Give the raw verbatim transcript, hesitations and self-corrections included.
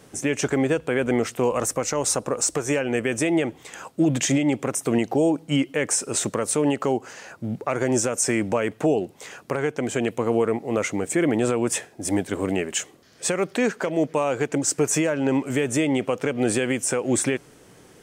Следчы камітэт паведаміў, што распачаў спецыяльнае вядзенне ў дачыненні прадстаўнікоў і экс-супрацоўнікаў арганізацыі «Байпол». Пра гэта мы сёння пагаворым у нашым эфіры. Мяне завуць Дмітрий Гурневіч. Сярод тых, каму па гэтым спецыяльным вядзенні патрэбна з'явіцца ў след...